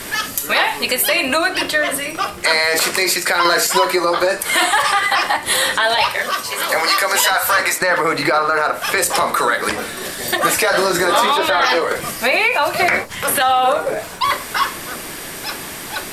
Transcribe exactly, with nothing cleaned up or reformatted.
Yeah, you can stay in Newark, New Jersey. And she thinks she's kind of like Snooki a little bit. I like her. She's and when you come inside Frankie's neighborhood, you gotta learn how to fist pump correctly. Miss Catalina's gonna teach oh, us how to do it. Me? Okay. So.